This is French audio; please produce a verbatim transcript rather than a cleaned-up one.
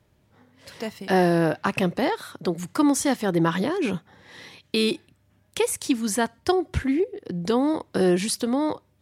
Tout à fait. Euh, à Quimper. Donc, vous commencez à faire des mariages. Et qu'est-ce qui vous a tant plu dans, euh, justement,